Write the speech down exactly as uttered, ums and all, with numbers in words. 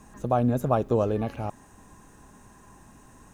สบายเนื้อสบายตัวเลยนะครับ